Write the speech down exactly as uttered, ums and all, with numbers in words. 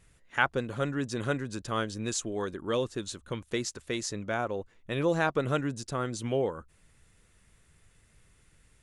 happened hundreds and hundreds of times in this war that relatives have come face to face in battle, and it'll happen hundreds of times more.